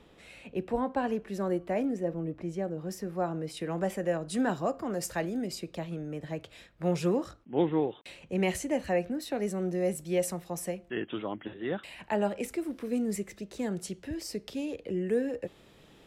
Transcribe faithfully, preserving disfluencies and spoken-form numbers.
Et pour en parler plus en détail, nous avons le plaisir de recevoir monsieur l'ambassadeur du Maroc en Australie, monsieur Karim Medrek. Bonjour. Bonjour. Et merci d'être avec nous sur les ondes de S B S en français. C'est toujours un plaisir. Alors, est-ce que vous pouvez nous expliquer un petit peu ce qu'est le